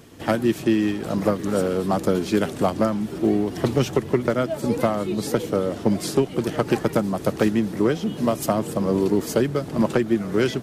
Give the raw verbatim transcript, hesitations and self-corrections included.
حالي امراض معناتها جراحه العظام، ونحب نشكر كل الادارات نتاع المستشفى حومه السوق اللي حقيقه معناتها قايمين بالواجب، مع ساعات ثم ظروف صعيبه اما قايمين بالواجب.